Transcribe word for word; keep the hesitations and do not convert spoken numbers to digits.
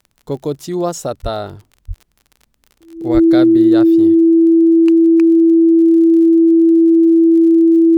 Kokotiwa sata wakabi yafin.